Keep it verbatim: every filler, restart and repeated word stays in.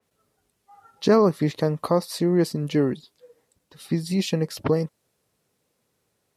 Jellyfish can cause serious injuries, the physician explained.